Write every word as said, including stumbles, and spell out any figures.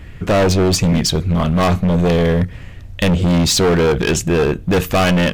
advisors. He meets with Mon Mothma there, and he sort of is the, the finance